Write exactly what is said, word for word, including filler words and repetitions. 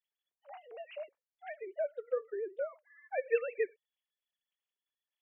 I think that's appropriate, though. I feel like it's